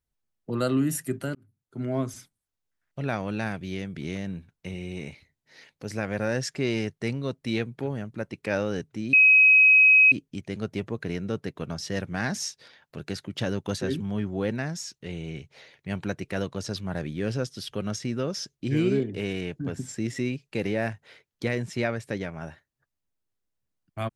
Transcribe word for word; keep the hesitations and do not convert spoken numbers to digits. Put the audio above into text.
Hola Luis, ¿qué tal? ¿Cómo vas? Hola, hola, bien, bien. Eh, pues la verdad es que tengo tiempo, me han platicado de ti y, y tengo tiempo queriéndote conocer más porque he escuchado cosas Sí, muy buenas, eh, me han platicado cosas maravillosas tus conocidos y chévere. eh, pues sí, sí, quería, ya ansiaba esta llamada.